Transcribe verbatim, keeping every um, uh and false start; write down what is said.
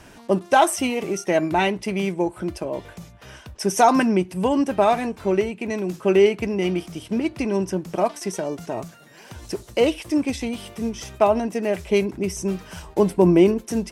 Und das hier ist der MindTV Wochentalk. Zusammen mit wunderbaren Kolleginnen und Kollegen nehme ich dich mit in unseren Praxisalltag. Zu echten Geschichten, spannenden Erkenntnissen und Momenten,